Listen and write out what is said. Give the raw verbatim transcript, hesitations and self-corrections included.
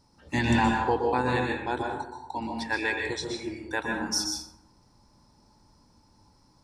en la popa del barco con chalecos y linternas.